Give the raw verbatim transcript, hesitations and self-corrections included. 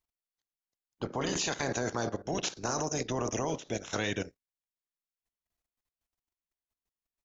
De politieagent heeft mij beboet nadat ik door het rood ben gereden.